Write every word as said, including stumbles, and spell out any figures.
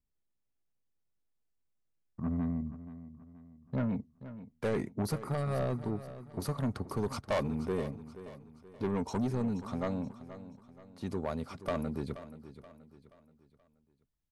음, 그냥 내가 오사카도 오사카랑 도쿄도 갔다 왔는데 이제 물론 거기서는 관광지도 많이 갔다 왔는데 이제